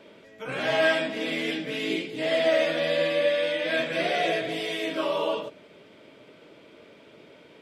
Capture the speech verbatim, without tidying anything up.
Prendi il bicchiere